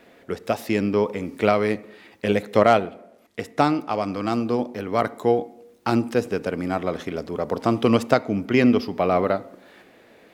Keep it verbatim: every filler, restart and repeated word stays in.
lo está haciendo en clave electoral. Están abandonando el barco antes de terminar la legislatura. Por tanto, no está cumpliendo su palabra